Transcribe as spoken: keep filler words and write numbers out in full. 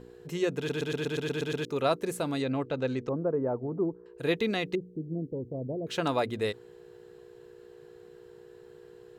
ಧಿಯ ದೃಷ್ಟಿ ರಾತ್ರಿ ಸಮಯ ನೋಟದಲ್ಲಿ ತೊಂದರೆಯಾಗುವುದು ರೆಟಿನೈಟಿಸ್ ಪಿಗ್ಮೆಂಟೋಸಾದ ಲಕ್ಷಣವಾಗಿದೆ.